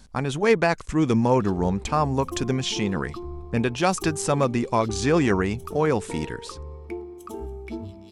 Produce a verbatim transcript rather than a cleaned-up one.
On his way back through the motor room, Tom looked to the machinery and adjusted some of the auxiliary oil feeders.